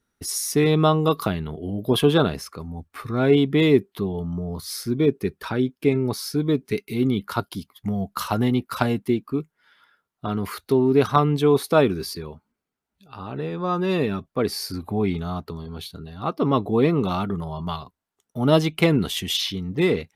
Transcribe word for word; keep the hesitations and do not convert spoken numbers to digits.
エッセイ漫画界の大御所じゃないですか。もうプライベートをもうすべて体験をすべて絵に描き、もう金に変えていく。あの太腕繁盛スタイルですよ。あれはね、やっぱりすごいなと思いましたね。あとまあご縁があるのはまあ、同じ県の出身で、